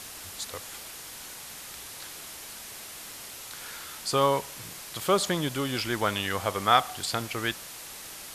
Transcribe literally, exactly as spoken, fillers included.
stuff. So the first thing you do usually when you have a map, you center it,